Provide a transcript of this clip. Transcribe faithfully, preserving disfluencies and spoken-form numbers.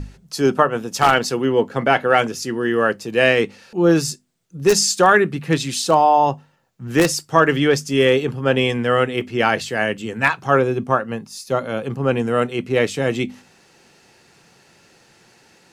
to the department at the time, so we will come back around to see where you are today. Was this started because you saw this part of U S D A implementing their own A P I strategy and that part of the department start, uh, implementing their own A P I strategy?